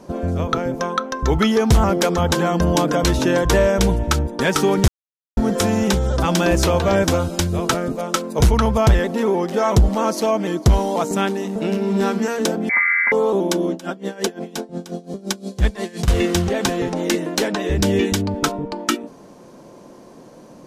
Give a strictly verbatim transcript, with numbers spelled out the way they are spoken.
Obiye magamada mu akabishe demo. Yeso nyamuti, I'm a survivor. Ofuno ba yedi ojo ahuma so me kon wasane. Nyamia yemi o, nyamia yemi. Yede yede yede yede yede.